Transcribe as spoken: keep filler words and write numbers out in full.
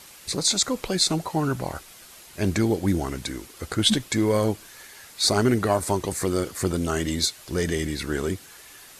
So let's just go play some corner bar and do what we want to do. Acoustic duo, Simon and Garfunkel for the for the nineties, late eighties really.